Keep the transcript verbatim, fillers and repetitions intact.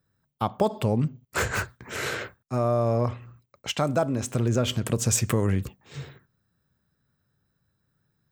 A potom uh, štandardné sterilizačné procesy použiť.